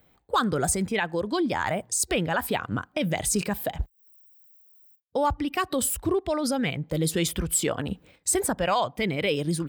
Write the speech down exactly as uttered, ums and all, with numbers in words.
Quando la sentirà gorgogliare, spenga la fiamma e versi il caffè. Ho applicato scrupolosamente le sue istruzioni, senza però ottenere il risultato